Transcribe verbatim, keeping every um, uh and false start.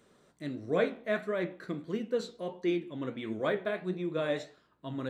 And right after I complete this update, I'm going to be right back with you guys. I'm going